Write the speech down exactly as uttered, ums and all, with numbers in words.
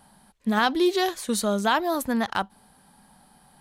Najbližšie sú so zamilostnené a